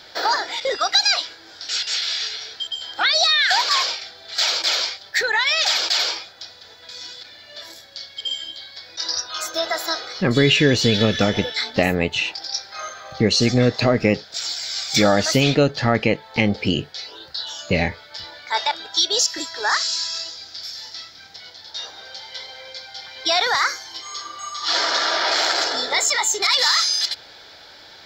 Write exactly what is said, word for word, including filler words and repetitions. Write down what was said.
動かない。ファイヤー。食らえ。ステータスアップ。I'm pretty sure a single target damage. Your single target. Your single target N P. There. 厳しくいくわ。やるわ。逃がしはしないわ。